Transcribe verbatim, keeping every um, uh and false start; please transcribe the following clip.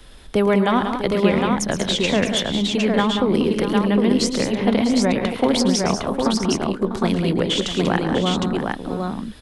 They were not adherents of the church, and she did not believe that even a minister had any right to force himself upon people who plainly wished to be let alone.